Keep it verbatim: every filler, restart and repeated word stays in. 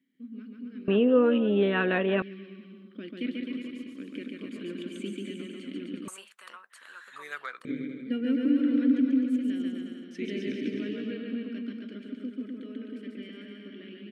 amigos y hablaríamos cualquier cosa, cualquier cosa, lo que hiciste anoche, lo que hiciste anoche. Muy de acuerdo. Lo veo como romántico por ese lado. Sí, sí, sí. Igual lo veo como catastrófico por todo lo que se ha creado por la